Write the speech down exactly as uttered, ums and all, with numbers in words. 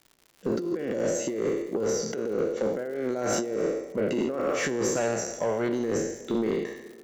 Dupe Acier was third for pairing last year but did not show signs of readiness to mate.